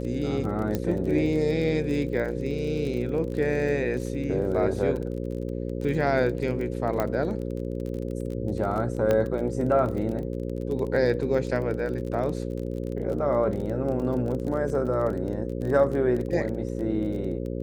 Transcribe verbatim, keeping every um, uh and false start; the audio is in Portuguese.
Sì, ah, surpreende, assim, enlouquece, fácil. Tu já tinha ouvido falar dela? Já, essa é com o M C Davi, né? Tu, é, tu gostava dela e tal? É da horinha, não, não muito, mas é da horinha. Tu já ouviu ele com o é. M C